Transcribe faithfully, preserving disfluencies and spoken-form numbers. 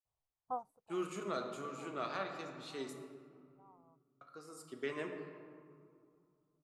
Ha, süper. Curcuna, curcuna. Herkes bir şey istiyor. Ya. Haklısınız ki benim